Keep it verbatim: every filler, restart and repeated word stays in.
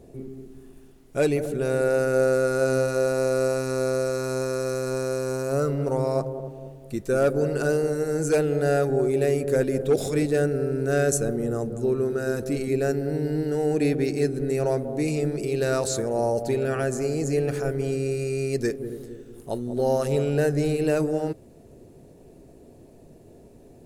ألف لام را كتاب أنزلناه إليك لتخرج الناس من الظلمات إلى النور بإذن ربهم إلى صراط العزيز الحميد الله الذي له